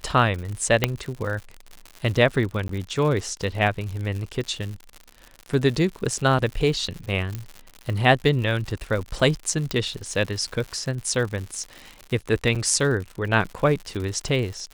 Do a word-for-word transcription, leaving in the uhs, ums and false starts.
time in setting to work, and everyone rejoiced at having him in the kitchen, for the Duke was not a patient man, and had been known to throw plates and dishes at his cooks and servants if the things served were not quite to his taste.